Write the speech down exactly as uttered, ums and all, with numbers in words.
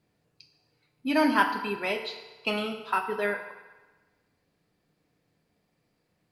You don't have to be rich, skinny, popular,